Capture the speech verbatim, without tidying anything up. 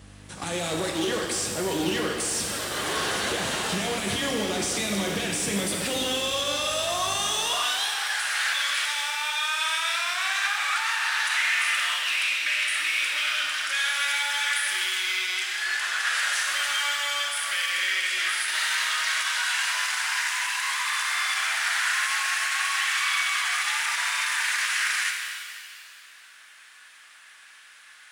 I uh, write lyrics. I wrote lyrics. Yeah. Now when I hear one, I stand on my bed and sing myself, hello!